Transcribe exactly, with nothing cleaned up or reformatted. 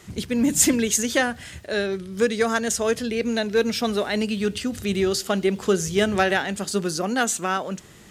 Ich bin mir ziemlich sicher, äh, würde Johannes heute leben, dann würden schon so einige YouTube-Videos von dem kursieren, weil der einfach so besonders war und